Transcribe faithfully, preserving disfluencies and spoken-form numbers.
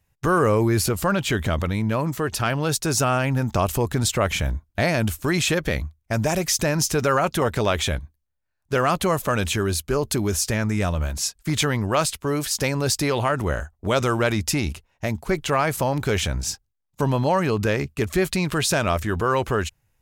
Burrow is a furniture company known for timeless design and thoughtful construction, and free shipping, and that extends to their outdoor collection. Their outdoor furniture is built to withstand the elements, featuring rust-proof stainless steel hardware, weather-ready teak, and quick-dry foam cushions. For Memorial Day, get fifteen percent off your Burrow purchase